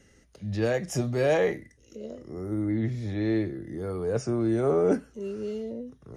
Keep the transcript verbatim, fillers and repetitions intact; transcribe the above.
Jack to back? Yeah. Holy shit. Yo, that's what we on? Yeah.